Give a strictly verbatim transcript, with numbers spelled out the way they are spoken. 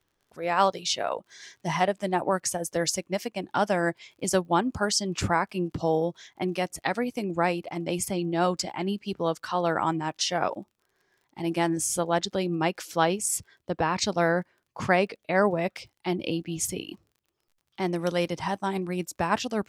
reality show. The head of the network says their significant other is a one-person tracking poll and gets everything right, and they say no to any people of color on that show. And again, this is allegedly Mike Fleiss, The Bachelor, Craig Erwick, and A B C. And the related headline reads, Bachelor